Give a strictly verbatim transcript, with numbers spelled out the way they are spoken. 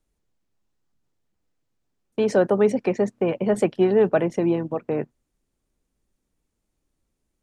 Sí, sobre todo me dices que es este, es asequible, me parece bien, porque